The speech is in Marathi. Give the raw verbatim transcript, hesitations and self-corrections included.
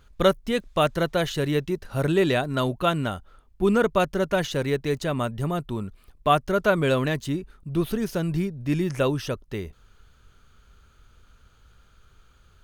प्रत्येक पात्रता शर्यतीत हरलेल्या नौकांना पुनर्पात्रता शर्यतेच्या माध्यमातून पात्रता मिळवण्याची दुसरी संधी दिली जाऊ शकते.